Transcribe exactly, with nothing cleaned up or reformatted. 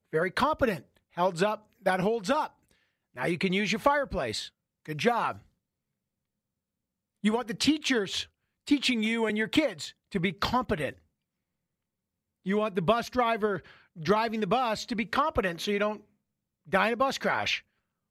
Very competent. Holds up. That holds up. Now you can use your fireplace. Good job. You want the teachers teaching you and your kids to be competent. You want the bus driver driving the bus to be competent so you don't die in a bus crash.